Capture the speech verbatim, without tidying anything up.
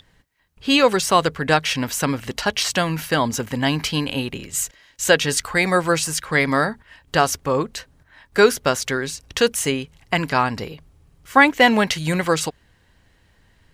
He oversaw the production of some of the touchstone films of the nineteen eighties, such as Kramer versus Kramer, Das Boot, Ghostbusters, Tootsie, and Gandhi. Frank then went to Universal